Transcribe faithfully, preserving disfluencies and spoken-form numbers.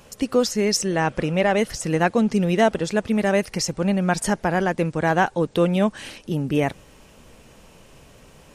Es la primera vez, se le da continuidad, pero es la primera vez que se ponen en marcha para la temporada otoño-invierno.